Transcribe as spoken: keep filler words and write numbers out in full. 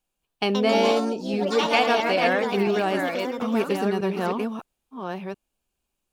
And And then then you you would get get up there there and you and you realize, realize, "Oh, wait, there's another hill?" "Oh, I heard"